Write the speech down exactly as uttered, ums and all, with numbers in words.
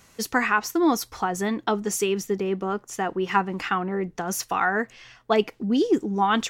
is perhaps the most pleasant of the Saves the Day books that we have encountered thus far. Like, we launch